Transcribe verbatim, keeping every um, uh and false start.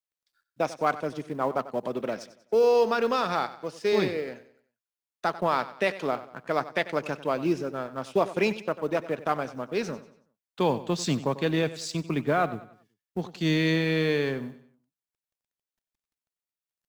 das quartas de final da Copa do Brasil. Ô, Mário Marra, você Oi. tá com a tecla, aquela tecla que atualiza na, na sua frente para poder apertar mais uma vez, não? Tô, tô sim, com aquele F cinco ligado, porque